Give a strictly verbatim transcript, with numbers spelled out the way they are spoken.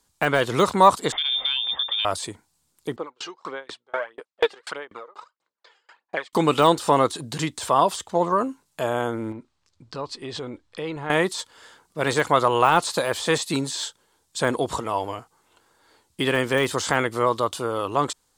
En bij de luchtmacht is informatie. Ik ben op bezoek geweest bij Patrick Vreeburg. Hij is commandant van het drie twaalf Squadron. En dat is een eenheid waarin zeg maar de laatste F zestien's zijn opgenomen. Iedereen weet waarschijnlijk wel dat we langs